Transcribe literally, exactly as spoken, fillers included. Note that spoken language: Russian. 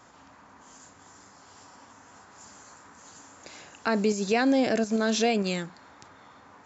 обезьяны размножение